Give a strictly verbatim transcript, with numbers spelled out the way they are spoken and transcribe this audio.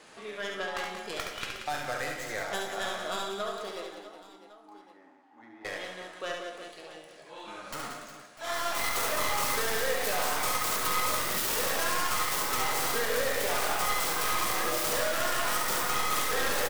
Vivo en Valencia. Ah, en Valencia. Al, al norte de Muy bien. En un pueblo pequeño.